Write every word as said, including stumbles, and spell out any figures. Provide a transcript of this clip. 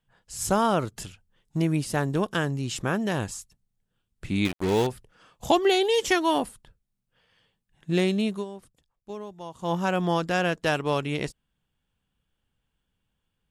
سارتر نویسنده و اندیشمند است. پیر گفت خب لینی چه گفت؟ لینی گفت برو با خواهر مادرت درباره